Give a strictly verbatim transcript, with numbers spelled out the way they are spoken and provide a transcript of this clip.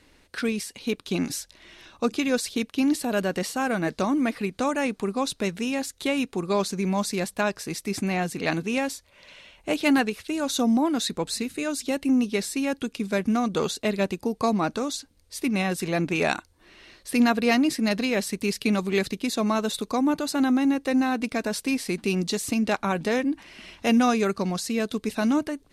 Chris Hipkins. Ο κύριος Hipkins, σαράντα τεσσάρων ετών, μέχρι τώρα υπουργός παιδείας και υπουργός δημόσιας τάξης της Νέας Ζηλανδίας, έχει αναδειχθεί ως ο μόνος υποψήφιος για την ηγεσία του κυβερνώντος Εργατικού Κόμματος στη Νέα Ζηλανδία. Στην αυριανή συνεδρίαση της κοινοβουλευτικής ομάδας του κόμματος αναμένεται να αντικαταστήσει την Jacinda Ardern, ενώ η ορκομοσία του πιθανότατα